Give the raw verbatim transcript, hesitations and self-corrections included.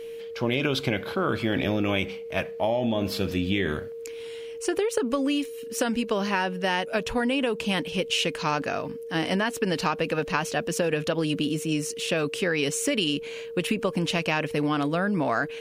Tornadoes can occur here in Illinois at all months of the year. So there's a belief some people have that a tornado can't hit Chicago. Uh, and that's been the topic of a past episode of W B E Z's show Curious City, which people can check out if they want to learn more.